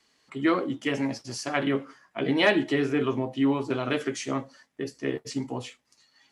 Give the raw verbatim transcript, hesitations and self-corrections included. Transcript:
que yo y que es necesario alinear y que es de los motivos de la reflexión de este simposio.